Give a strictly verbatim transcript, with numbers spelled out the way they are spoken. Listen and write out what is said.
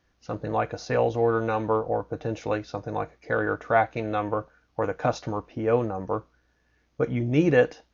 something like a sales order number, or potentially something like a carrier tracking number or the customer P O number. But you need it